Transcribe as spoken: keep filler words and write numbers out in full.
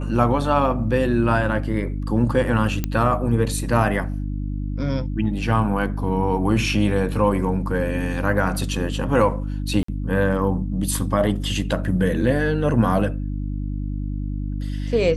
La cosa bella era che comunque è una città universitaria, Mm. quindi diciamo, ecco, vuoi uscire, trovi comunque ragazzi, eccetera, eccetera. Però sì, eh, ho visto parecchie città più belle, è normale. Sì,